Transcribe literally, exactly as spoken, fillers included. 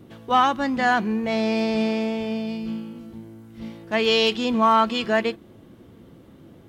wabandame kayegin wagi garik